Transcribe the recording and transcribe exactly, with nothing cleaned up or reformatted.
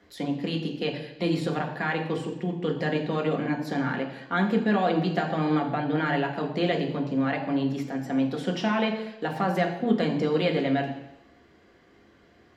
situazioni critiche e di sovraccarico su tutto il territorio nazionale, ha anche però invitato a non abbandonare la cautela e di continuare con il distanziamento sociale. La fase acuta in teoria dell'emergenza